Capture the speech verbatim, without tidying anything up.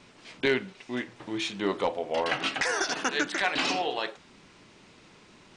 Dude, we we should do a couple more. It's kind of cool, like.